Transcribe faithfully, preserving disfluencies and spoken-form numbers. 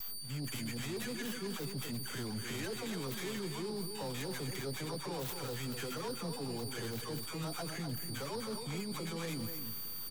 Винтами двигатель синтетическим крылом. При этом мотор был вполне конкретный вопрос. Развитие дорог на полуострове, собственно, о крымских дорогах мы им поговорим.